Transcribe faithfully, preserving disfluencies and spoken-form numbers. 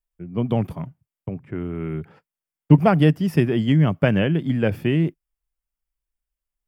dans, dans le train. Donc, euh, donc Margatti, c'est, il y a eu un panel, il l'a fait.